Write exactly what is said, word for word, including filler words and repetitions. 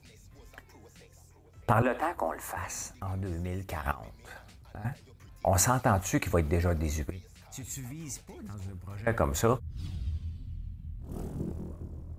Dans le temps qu'on le fasse, en deux mille quarante, hein, on s'entend-tu qu'il va être déjà désuet? Si tu ne vises pas dans un projet comme ça,